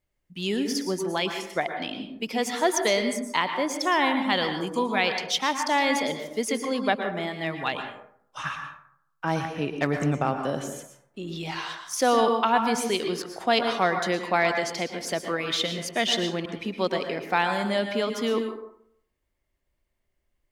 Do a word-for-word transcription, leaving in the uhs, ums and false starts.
Abuse was life-threatening because husbands at this time had a legal right to chastise and physically reprimand their wife. Wow. I hate everything about this. Yeah. So obviously it was quite hard to acquire this type of separation, especially when the people that you're filing the appeal to